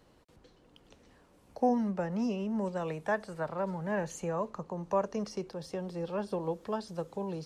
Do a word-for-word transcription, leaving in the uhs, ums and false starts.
Convenir modalitats de remuneració que comportin situacions irresolubles de col·lisió.